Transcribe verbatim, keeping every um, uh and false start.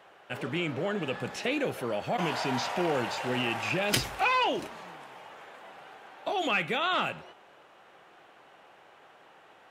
After being born with a potato for a heart, in sports where you just... Oh! Oh, my God!